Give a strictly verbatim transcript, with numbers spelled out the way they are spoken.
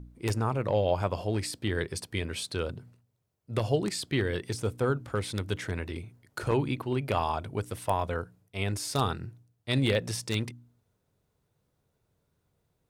is not at all how the Holy Spirit is to be understood. The Holy Spirit is the third person of the Trinity, co-equally God with the Father and Son, and yet distinct